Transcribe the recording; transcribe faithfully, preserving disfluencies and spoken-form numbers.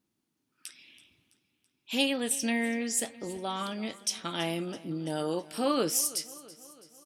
Hey listeners, long time no post.